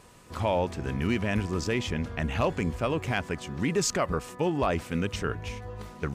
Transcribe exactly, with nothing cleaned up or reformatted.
Call to the new evangelization and helping fellow Catholics rediscover full life in the Church.